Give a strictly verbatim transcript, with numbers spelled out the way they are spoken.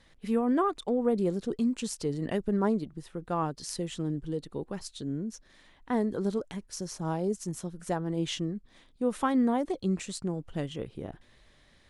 If you are not already a little interested and open-minded with regard to social and political questions, and a little exercised in self-examination, you will find neither interest nor pleasure here.